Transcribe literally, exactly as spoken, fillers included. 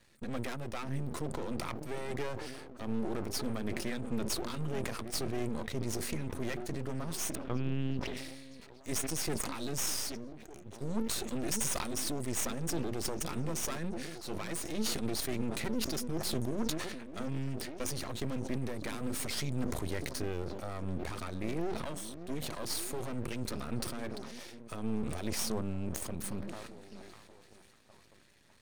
immer gerne dahin gucke und abwäge ähm, oder beziehungsweise meine Klienten dazu anrege, abzuwägen, okay, diese vielen Projekte, die du machst, ähm, ist das jetzt alles gut und ist das alles so, wie es sein soll oder soll es anders sein? So weiß ich und deswegen kenne ich das nur zu gut, ähm, dass ich auch jemand bin, der gerne verschiedene Projekte ähm, parallel auch durchaus voranbringt und antreibt, ähm, weil ich so ein vom, vom